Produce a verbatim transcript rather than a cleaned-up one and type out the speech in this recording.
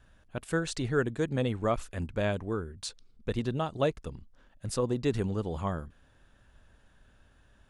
At first he heard a good many rough and bad words, but he did not like them, and so they did him little harm.